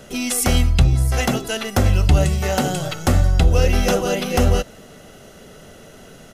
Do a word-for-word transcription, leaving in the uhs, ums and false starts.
Isim kay no talent milor wariya wariya wariya